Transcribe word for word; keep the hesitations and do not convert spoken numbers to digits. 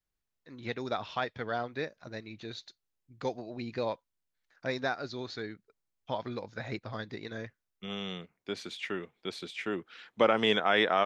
and you had all that hype around it, and then you just got what we got. I mean, that was also part of a lot of the hate behind it, you know. Mm, this is true. This is true. But I mean, I